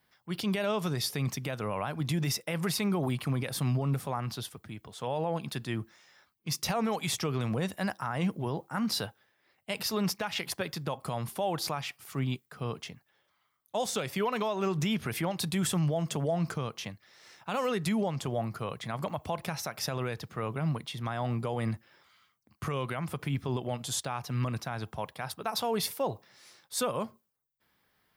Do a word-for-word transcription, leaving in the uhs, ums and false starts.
We can get over this thing together, all right? We do this every single week and we get some wonderful answers for people. So all I want you to do is tell me what you're struggling with and I will answer. excellence-expected.com forward slash free coaching. Also, if you want to go a little deeper, if you want to do some one-to-one coaching, I don't really do one-to-one coaching. I've got my Podcast Accelerator program, which is my ongoing program for people that want to start and monetize a podcast, but that's always full. So